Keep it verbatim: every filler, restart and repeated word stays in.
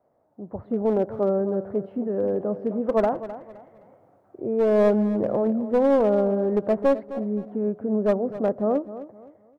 Nous poursuivons notre, notre étude dans ce livre-là. Et euh, en lisant euh, le passage qui, que, que nous avons ce matin,